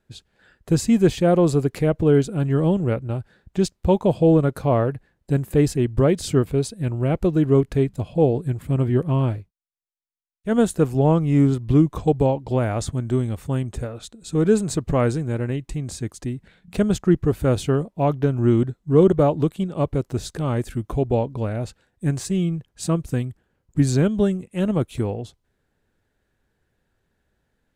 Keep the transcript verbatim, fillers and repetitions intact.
To see the shadows of the capillaries on your own retina, just poke a hole in a card, then face a bright surface and rapidly rotate the hole in front of your eye. Chemists have long used blue cobalt glass when doing a flame test, so it isn't surprising that in eighteen sixty, chemistry professor Ogden Rood wrote about looking up at the sky through cobalt glass and seeing something resembling animalcules.